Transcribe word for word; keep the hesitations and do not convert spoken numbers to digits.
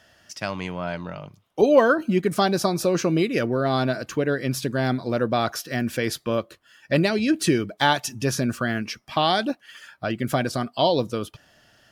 Tell me why I'm wrong. Or you could find us on social media. We're on uh, Twitter, Instagram, Letterboxd, and Facebook, and now YouTube at Disenfranch Pod. Uh, you can find us on all of those